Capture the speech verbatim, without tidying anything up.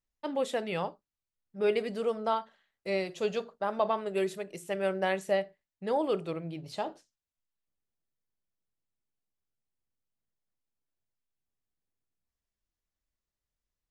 boşanıyor. Böyle bir durumda e, çocuk ben babamla görüşmek istemiyorum derse ne olur durum gidişat?